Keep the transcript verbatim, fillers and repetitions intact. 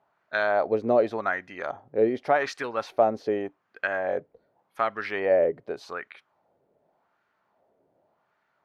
uh, was not his own idea. Uh, he's trying to steal this fancy uh, Fabergé egg that's like